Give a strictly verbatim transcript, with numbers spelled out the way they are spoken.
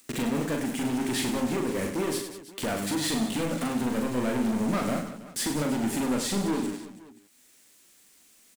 και μόνο κατοικούν εδώ και σχεδόν δύο δεκαετίες και αυξήσεις ενοικίων άνω των εκατό δολαρίων την εβδομάδα, σύμφωνα με το επιθύνοντα σύμβουλο